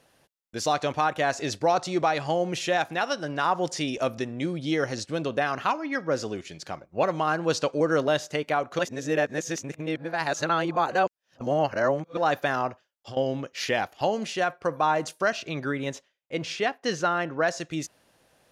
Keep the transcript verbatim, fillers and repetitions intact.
This Locked On Podcast is brought to you by Home Chef. Now that the novelty of the new year has dwindled down, how are your resolutions coming? One of mine was to order less takeout cooks. I found Home Chef. Home Chef provides fresh ingredients and chef-designed recipes